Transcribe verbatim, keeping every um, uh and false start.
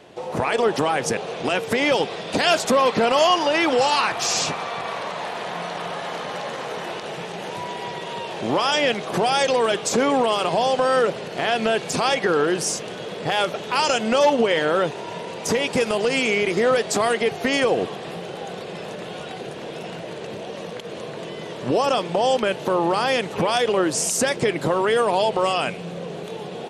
Kreidler drives it. Left field. Castro can only watch. Ryan Kreidler, a two-run homer, and the Tigers have, out of nowhere, taken the lead here at Target Field. What a moment for Ryan Kreidler's second career home run.